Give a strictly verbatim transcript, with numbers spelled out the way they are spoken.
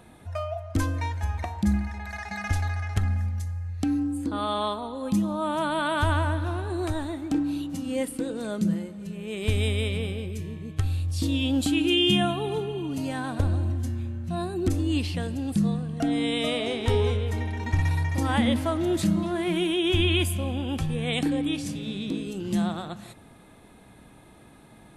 草原夜色美，琴曲悠扬的声催，晚风吹送天河的心啊。